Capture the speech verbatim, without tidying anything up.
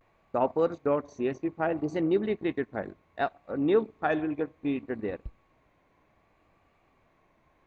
toppers.csv file. This is a newly created file. A, a new file will get created there.